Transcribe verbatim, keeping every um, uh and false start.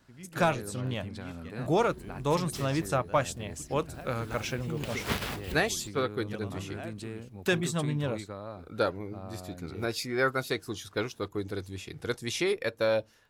кажется мне, город должен становиться опаснее от э, каршеринговых машин. Знаешь, что такое интернет вещей? Ты объяснял мне не раз. Да, действительно. Значит, я на всякий случай скажу, что такое интернет вещей. Интернет вещей — это